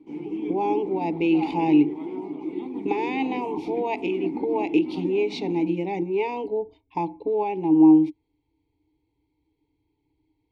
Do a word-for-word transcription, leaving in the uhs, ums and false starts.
wangu wa bei ghali. Maana mvua ilikuwa ikinyesha na jirani yangu hakuwa na mwamvuli.